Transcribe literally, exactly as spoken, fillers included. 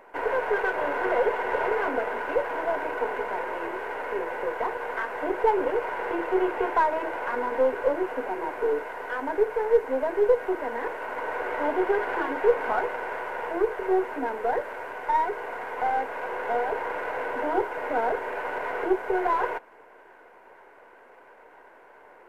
আপনি চাইলে দেখে নিতে পারেন আমাদের ওই ঠিকানাতে। আমাদের সঙ্গে যোগাযোগের ঠিকানা অভিযোগ শান্তিঘর, পোস্টবক্স নাম্বার এক এক এক দশ ছয় উত্তরা